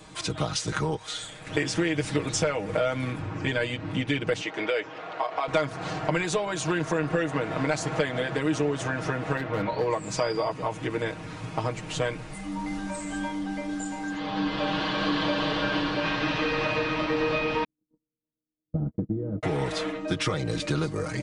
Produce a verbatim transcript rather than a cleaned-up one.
to pass the course? It's really difficult to tell. Um, you know, you, you do the best you can do. I, I don't. I mean, there's always room for improvement. I mean, that's the thing. There, there is always room for improvement. All I can say is that I've, I've given it one hundred percent. Back at the airport, the trainers deliberate.